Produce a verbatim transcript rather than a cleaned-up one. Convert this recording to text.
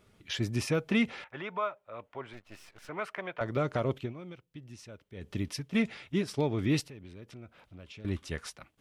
шестьдесят три, либо пользуйтесь смс-ками, тогда короткий номер пятьдесят пять тридцать три и слово «Вести» обязательно в начале текста.